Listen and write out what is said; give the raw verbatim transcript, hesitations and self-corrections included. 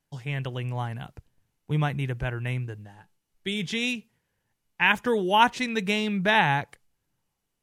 handling lineup. We might need a better name than that. B G, after watching the game back,